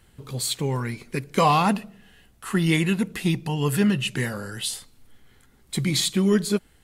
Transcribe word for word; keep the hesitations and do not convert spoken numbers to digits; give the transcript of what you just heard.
story that God created a people of image bearers to be stewards of